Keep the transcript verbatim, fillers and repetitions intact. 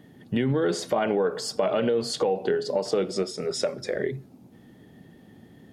Numerous fine works by unknown sculptors also exist in the cemetery.